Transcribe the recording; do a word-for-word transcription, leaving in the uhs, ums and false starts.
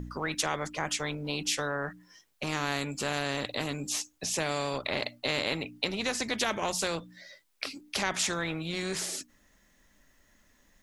great job of capturing nature. And, uh, and so, and, and he does a good job also c- capturing youth